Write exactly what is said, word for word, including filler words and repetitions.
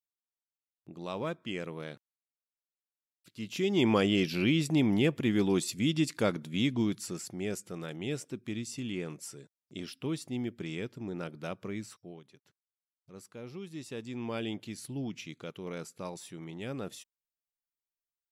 Глава первая. В течение моей жизни мне привелось видеть, как двигаются с места на место переселенцы и что с ними при этом иногда происходит. Расскажу здесь один маленький случай, который остался у меня на всю